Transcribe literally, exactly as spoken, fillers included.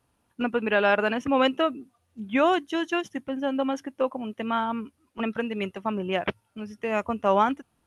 No, pues mira, la verdad en ese momento yo, yo, yo estoy pensando más que todo como un tema, un emprendimiento familiar. No sé si te había contado antes.